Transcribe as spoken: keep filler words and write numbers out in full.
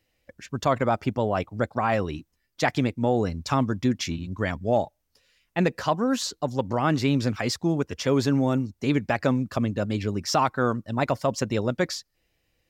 We're talking about people like Rick Riley, Jackie McMullen, Tom Verducci, and Grant Wall. And the covers of LeBron James in high school with The Chosen One, David Beckham coming to Major League Soccer, and Michael Phelps at the Olympics,